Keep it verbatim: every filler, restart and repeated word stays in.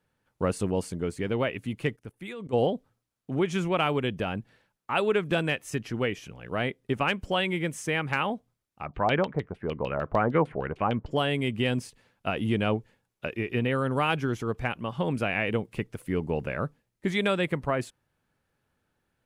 Russell Wilson goes the other way. If you kick the field goal, which is what I would have done, I would have done that situationally, right? If I'm playing against Sam Howell, I probably don't kick the field goal there. I probably go for it. If I'm playing against, uh, you know, uh, an Aaron Rodgers or a Pat Mahomes, I, I don't kick the field goal there because, you know, they can price.